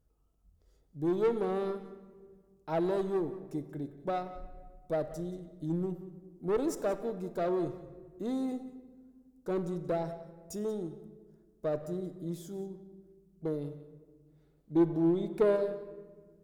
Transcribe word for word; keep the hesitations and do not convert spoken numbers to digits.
Beyoma aleyo kekrikpa pati inu moris kaku gikawe i kandida tin pati isu kpen bebuike